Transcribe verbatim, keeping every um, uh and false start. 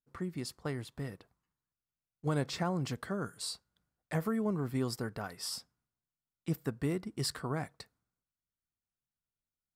the previous player's bid. When a challenge occurs, everyone reveals their dice. If the bid is correct,